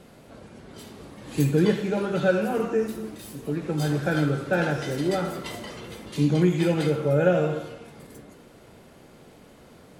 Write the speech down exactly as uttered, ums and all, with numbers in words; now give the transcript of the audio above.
ciento diez kilómetros al norte, el pueblito más lejano lo están hacia Aruá, cinco mil kilómetros cuadrados.